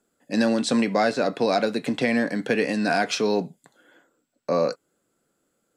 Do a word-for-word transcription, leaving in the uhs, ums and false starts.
And then when somebody buys it, I pull it out of the container and put it in the actual uh,